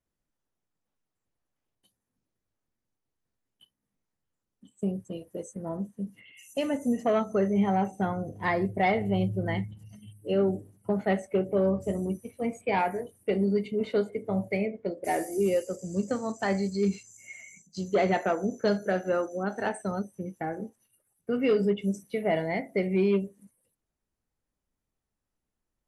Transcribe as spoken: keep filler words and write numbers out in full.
Sim, sim, com esse nome, sim. E, mas você me falou uma coisa em relação aí para evento, né? Eu confesso que eu estou sendo muito influenciada pelos últimos shows que estão tendo pelo Brasil e eu estou com muita vontade de, de viajar para algum canto para ver alguma atração assim, sabe? Tu viu os últimos que tiveram, né? Teve.